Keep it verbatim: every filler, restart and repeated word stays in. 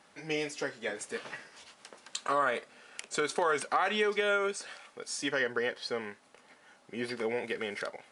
main strike against it. Alright, so as far as audio goes, let's see if I can bring up some music that won't get me in trouble.